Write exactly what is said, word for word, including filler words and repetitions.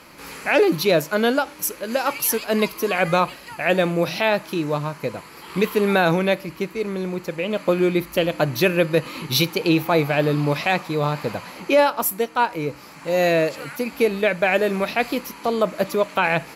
على الجهاز. أنا لا لا أقصد أنك تلعبها على محاكي وهكذا، مثل ما هناك الكثير من المتابعين يقولوا لي في التعليقات جرب جي تي اي خمسة على المحاكي وهكذا. يا أصدقائي، آه تلك اللعبة على المحاكي تتطلب أتوقع